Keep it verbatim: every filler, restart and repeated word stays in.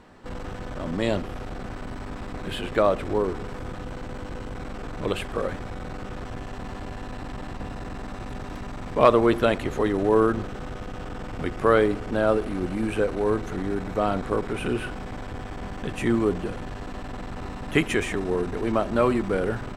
Amen. This is God's word. Well, let's pray. Father, we thank you for your word. We pray now that you would use that word for your divine purposes, that you would teach us your word, that we might know you better,